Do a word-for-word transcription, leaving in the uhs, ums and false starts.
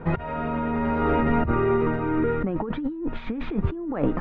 美国之音时事经纬。